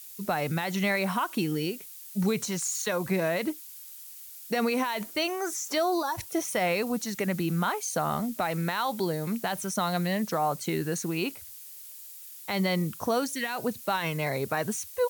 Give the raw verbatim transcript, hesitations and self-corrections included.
by Imaginary Hockey League, which is so good. Then we had Things Still Left to Say, which is going to be my song by Mal Bloom. That's the song I'm going to draw to this week. And then closed it out with Binary by the Spook